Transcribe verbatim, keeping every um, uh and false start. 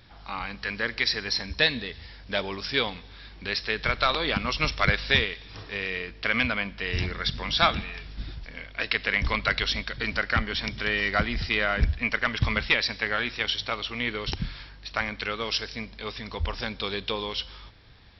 a entender que se desentende da evolución deste tratado e a nos nos parece eh, tremendamente irresponsable. Eh, hai que ter en conta que os intercambios entre Galicia, intercambios comerciais entre Galicia e os Estados Unidos están entre o dous e o cinco por cento de todos